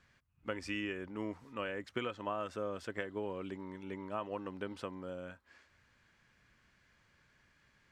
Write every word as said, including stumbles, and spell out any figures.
man kan sige, nu når jeg ikke spiller så meget, så, så kan jeg gå og lægge, lægge en arm rundt om dem, som, øh,